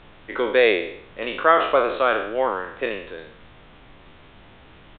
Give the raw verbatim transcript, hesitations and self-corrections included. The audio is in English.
Dick obeyed, and he crouched by the side of Warner and Pennington.